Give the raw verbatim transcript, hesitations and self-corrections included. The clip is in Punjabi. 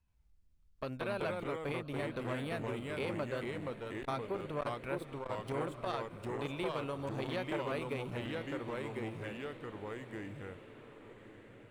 ਪੰਦਰਾਂ ਲੱਖ ਰੁਪਏ ਦੀਆਂ ਦਵਾਈਆਂ ਦੀ ਇਹ ਮਦਦ ਠਾਕੁਰ ਦਵਾ ਟਰੱਸਟ ਜੋੜ ਭਾਗ ਦਿੱਲੀ ਵੱਲੋਂ ਮੁਹੱਈਆ ਕਰਵਾਈ ਗਈ ਹੈ।